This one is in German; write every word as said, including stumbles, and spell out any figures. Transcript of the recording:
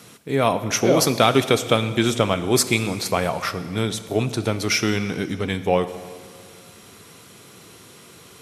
Ja, auf den Schoß ja. Und dadurch, dass dann, bis es dann mal losging, und es war ja auch schon, ne, es brummte dann so schön äh, über den Wolken.